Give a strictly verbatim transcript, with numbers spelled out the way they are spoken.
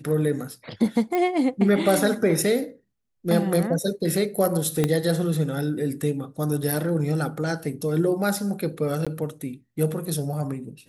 problemas. Y me pasa el P C, me, me Ajá. pasa el P C cuando usted ya haya solucionado el, el tema, cuando ya ha reunido la plata y todo, es lo máximo que puedo hacer por ti. Yo porque somos amigos.